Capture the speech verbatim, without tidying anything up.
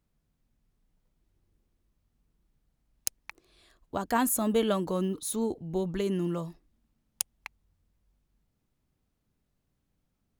Wakan sɔ́ ɓé lɔ́ŋgɔ́ sú ɓɔ́ ɓlénouŋ lɔ.